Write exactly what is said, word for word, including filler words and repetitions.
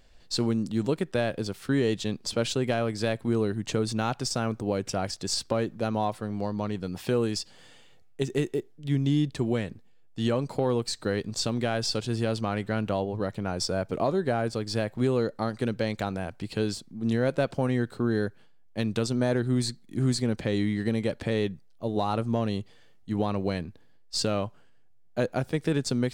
So when you look at that as a free agent, especially a guy like Zach Wheeler who chose not to sign with the White Sox despite them offering more money than the Phillies, it, it, it, you need to win. The young core looks great, and some guys such as Yasmani Grandal will recognize that, but other guys like Zach Wheeler aren't going to bank on that, because when you're at that point of your career, and it doesn't matter who's who's going to pay you, you're going to get paid a lot of money. You want to win. So I, I think that it's a mix